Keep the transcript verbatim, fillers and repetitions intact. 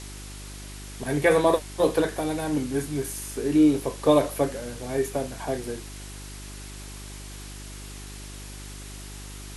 مع اني كذا مره قلت لك تعالى نعمل بيزنس، ايه اللي فكرك فجاه عايز تعمل حاجه زي دي؟